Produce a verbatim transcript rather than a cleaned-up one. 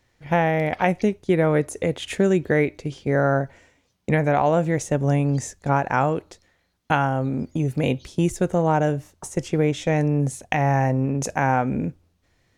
Okay. I think, you know, it's it's truly great to hear, you know, that all of your siblings got out. Um, you've made peace with a lot of situations and um